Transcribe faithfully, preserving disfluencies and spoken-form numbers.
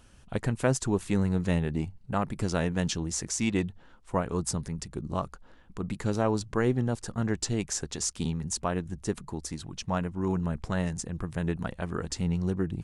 I confessed to a feeling of vanity, not because I eventually succeeded, for I owed something to good luck, but because I was brave enough to undertake such a scheme in spite of the difficulties which might have ruined my plans and prevented my ever attaining liberty.